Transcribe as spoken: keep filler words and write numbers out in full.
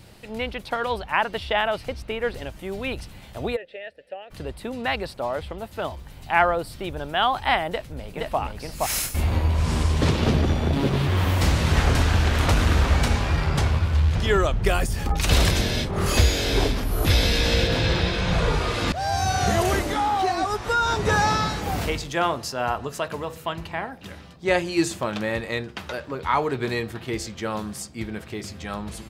Ninja Turtles Out of the Shadows hits theaters in a few weeks, and we had a chance to talk to the two megastars from the film, Arrow's Stephen Amell and Megan Fox. Megan Fox. Gear up, guys. Here we go! Cowabunga! Casey Jones uh, looks like a real fun character. Yeah, he is fun, man. And uh, look, I would have been in for Casey Jones even if Casey Jones